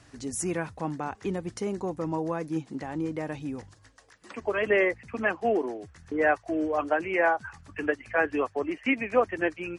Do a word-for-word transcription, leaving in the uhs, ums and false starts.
Jazeera kwamba ina vitengo vya mauaji ndani ya idara hiyo. Tuko na ile tume huru ya kuangalia utendaji kazi wa polisi. Hivi vyote